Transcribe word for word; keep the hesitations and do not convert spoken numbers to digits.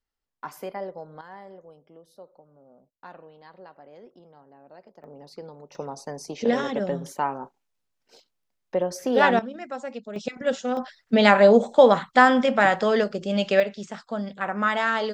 hacer algo mal o incluso como arruinar la pared, y no, la verdad que terminó siendo mucho más sencillo de lo que Claro. pensaba. Pero sí, a Claro, a mí mí me pasa que, por ejemplo, yo me la rebusco bastante para todo lo que tiene que ver quizás con armar algo